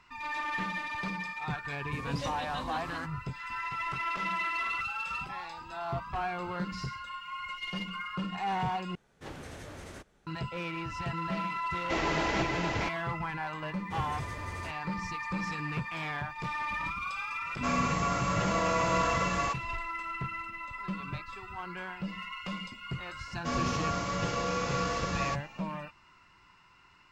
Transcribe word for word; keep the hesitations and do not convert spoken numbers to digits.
I could even buy a lighter and uh, fireworks and in the eighties, and they didn't even care when I lit off M sixties in the air. It makes you wonder if censorship is fair or